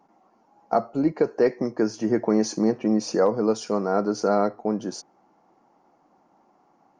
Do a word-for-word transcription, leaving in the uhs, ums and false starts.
Aplica técnicas de reconhecimento inicial relacionadas à condição.